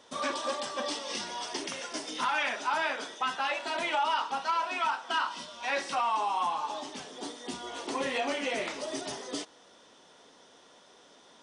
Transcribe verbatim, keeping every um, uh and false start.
A ver, a ver, patadita arriba, va, patada arriba, ta. Eso. Muy bien, muy bien.